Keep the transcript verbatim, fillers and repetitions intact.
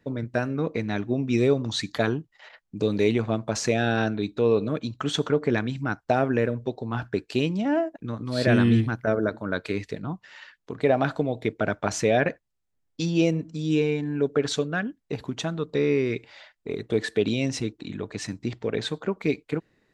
comentando en algún video musical donde ellos van paseando y todo, ¿no? Incluso creo que la misma tabla era un poco más pequeña, no, no era la Sí, misma tabla con la que este, ¿no? Porque era más como que para pasear y en, y en lo personal, escuchándote eh, tu experiencia y, y lo que sentís por eso, creo que, creo